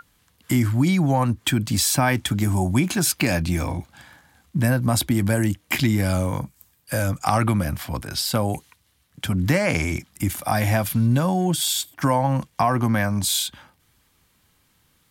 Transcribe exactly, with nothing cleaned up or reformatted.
if we want to decide to give a weekly schedule, then it must be a very clear uh, argument for this. So today, if I have no strong arguments